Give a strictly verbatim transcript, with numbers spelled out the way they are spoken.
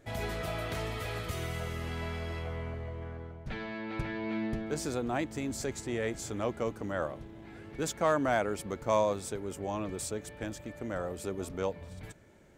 This is a nineteen sixty-eight Sunoco Camaro. This car matters because it was one of the six Penske Camaros that was built